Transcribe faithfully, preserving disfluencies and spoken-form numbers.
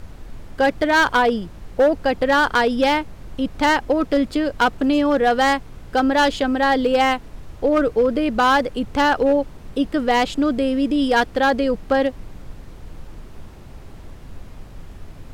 कटरा आई ओह् कटरा आइयै इत्थै होटल च अपने ओह् र'वै कमरा शमरा लेऐ होर ओह्दे बाद इत्थै ओह् इक वैश्णो देवी दी यात्रा दे उप्पर